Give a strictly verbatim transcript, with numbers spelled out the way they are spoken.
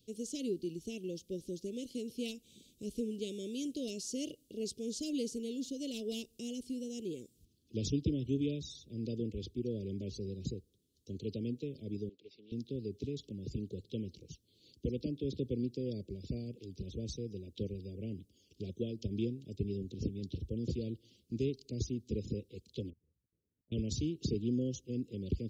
necesario utilizar los pozos de emergencia, hace un llamamiento a ser responsables en el uso del agua a la ciudadanía. Las últimas lluvias han dado un respiro al embalse de la Set. Concretamente, ha habido un crecimiento de tres coma cinco hectómetros. Por lo tanto, esto permite aplazar el trasvase de la Torre de Abraham, la cual también ha tenido un crecimiento exponencial de casi trece hectómetros. Aún así, seguimos en emergencia.